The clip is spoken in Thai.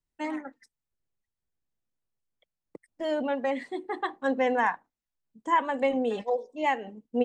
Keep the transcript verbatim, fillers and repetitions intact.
เป็นคือมันเป็นมันเป็นแบบถ้ามันเป็นหมี่ฮกเกี้ยนหมี่